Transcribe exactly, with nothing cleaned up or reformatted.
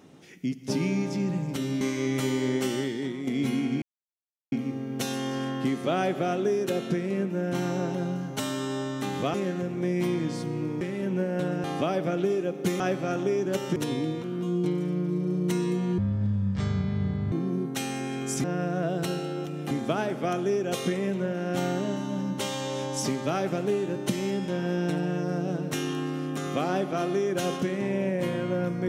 te direi que vai valer a pena, vai valer a pena mesmo, pena, vai valer a pena, vai valer a pena. Se vai valer a pena, se vai valer a pena, vai valer a pena mesmo.